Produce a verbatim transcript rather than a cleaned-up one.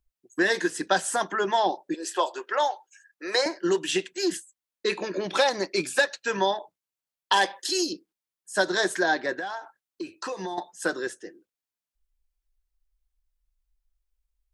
vous verrez que c'est pas simplement une histoire de plan, mais l'objectif est qu'on comprenne exactement à qui s'adresse la Haggadah et comment s'adresse-t-elle.